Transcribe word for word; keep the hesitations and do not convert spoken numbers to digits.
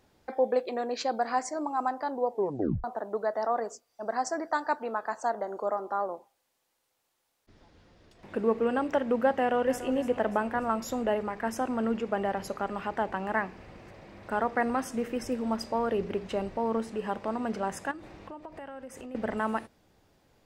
Republik Indonesia berhasil mengamankan dua puluh orang terduga teroris yang berhasil ditangkap di Makassar dan Gorontalo. Ke dua puluh enam terduga teroris ini diterbangkan langsung dari Makassar menuju Bandara Soekarno-Hatta, Tangerang. Karopenmas Divisi Humas Polri, Brigjen Paul Rusdi Hartono menjelaskan, kelompok teroris ini bernama